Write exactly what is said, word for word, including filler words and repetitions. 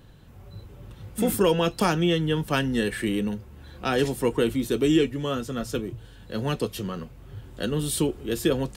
Foforo ma to ane enyem fa nya hwe no ah ye foforo kra fi se be ye adwuma ansa na sebe e ho atochema no eno so so ye se e ho